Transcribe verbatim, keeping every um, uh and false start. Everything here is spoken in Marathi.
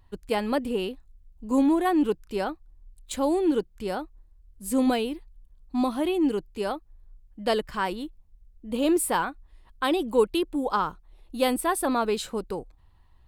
नृत्यांमध्ये घुमुरा नृत्य, छऊ नृत्य, झुमैर, महरी नृत्य, दलखाई, धेमसा आणि गोटीपुआ यांचा समावेश होतो.